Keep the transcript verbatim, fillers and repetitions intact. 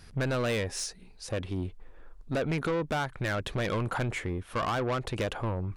"Menelaus," said he, "let me go back now to my own country, for I want to get home."